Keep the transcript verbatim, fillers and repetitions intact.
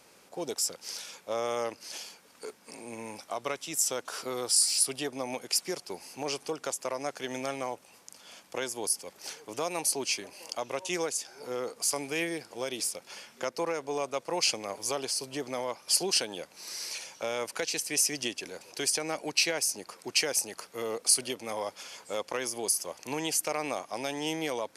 кодекса обратиться к судебному эксперту может только сторона криминального производства. В данном случае обратилась Сандеви Лариса, которая была допрошена в зале судебного слушания в качестве свидетеля. То есть она участник, участник судебного производства, но не сторона. Она не имела